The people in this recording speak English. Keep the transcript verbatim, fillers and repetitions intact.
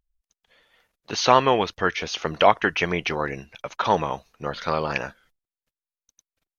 The sawmill was purchased from Doctor Jimmy Jordan of Como, North Carolina.